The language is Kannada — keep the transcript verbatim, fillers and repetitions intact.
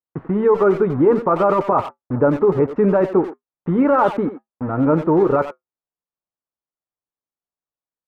ಸಿಇಒಗಳಿಗೂ ಏನ್ ಪಗಾರೋಪ, ಇದಂತೂ ಹೆಚ್ಚಿಂದಾಯ್ತು, ತೀರಾ ಅತಿ. ನಂಗಂತೂ ರಕ್